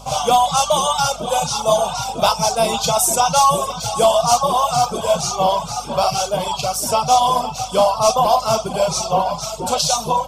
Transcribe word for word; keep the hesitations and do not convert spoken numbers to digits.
یا ابا عبدالله و علیک السلام یا ابا عبدالله و علیک السلام یا ابا عبدالله تشهد